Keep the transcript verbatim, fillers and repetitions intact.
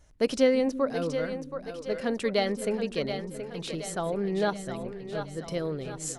The cotillions were over, the country dancing beginning, and she saw nothing of the Tilneys.